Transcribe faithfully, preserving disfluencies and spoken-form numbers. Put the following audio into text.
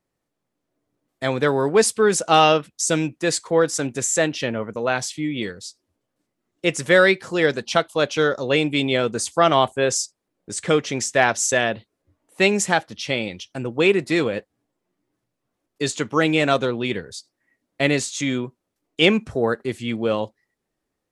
And there were whispers of some discord, some dissension over the last few years. It's very clear that Chuck Fletcher, Alain Vigneault, this front office, this coaching staff said, things have to change. And the way to do it is to bring in other leaders and is to import, if you will,